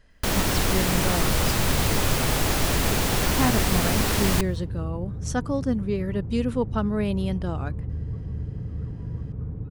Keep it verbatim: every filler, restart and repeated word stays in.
A cat of mine, three years ago, suckled and reared a beautiful Pomeranian dog.